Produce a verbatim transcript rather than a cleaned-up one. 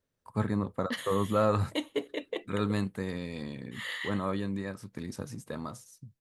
corriendo para todos lados. Realmente, bueno, hoy en día se utilizan sistemas